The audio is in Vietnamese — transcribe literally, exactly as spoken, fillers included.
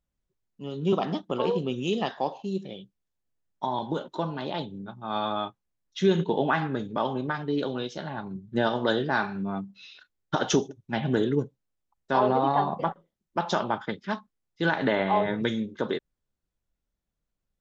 Như bạn nhắc vừa nãy thì mình nghĩ là có khi phải ờ, mượn con máy ảnh ờ, chuyên của ông anh mình và ông ấy mang đi, ông ấy sẽ làm, nhờ ông ấy làm ờ, thợ chụp ngày hôm đấy luôn, cho Ờ thế thì càng nó tiện. bắt bắt chọn vào khoảnh khắc, chứ lại để Ờ mình cầm điện